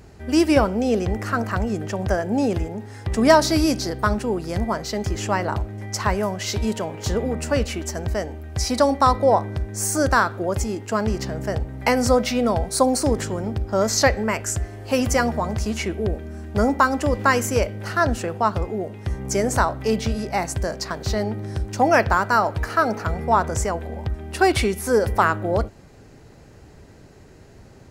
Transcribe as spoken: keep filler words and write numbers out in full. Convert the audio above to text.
Livio 逆龄抗糖饮中的逆龄，主要是意指帮助延缓身体衰老，采用十一种植物萃取成分，其中包括四大国际专利成分 Enzogino 松树醇和 Certmax 黑姜黄提取物，能帮助代谢碳水化合物，减少 A G E S 的产生，从而达到抗糖化的效果。萃取自法国。